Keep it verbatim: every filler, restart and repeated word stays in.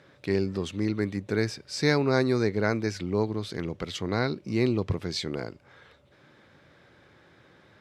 Que el dos mil veintitrés sea un año de grandes logros en lo personal y en lo profesional.